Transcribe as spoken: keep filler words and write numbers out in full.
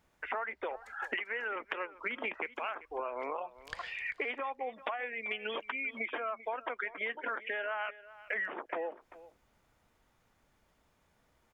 Di solito li vedo tranquilli che pascolano, no? E dopo un paio di minuti mi sono accorto che dietro c'era il lupo.